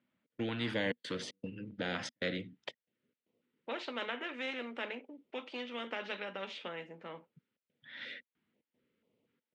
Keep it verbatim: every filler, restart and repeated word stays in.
pro universo, assim, da série. Poxa, mas nada a ver, ele não tá nem com um pouquinho de vontade de agradar os fãs, então.